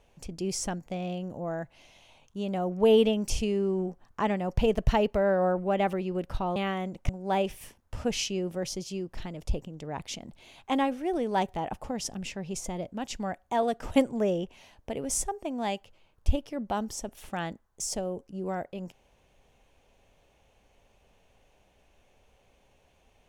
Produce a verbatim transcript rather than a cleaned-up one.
to do something, or, you know, waiting to, I don't know, pay the piper or whatever you would call it, and life push you versus you kind of taking direction. And I really like that. Of course, I'm sure he said it much more eloquently, but it was something like, take your bumps up front so you are in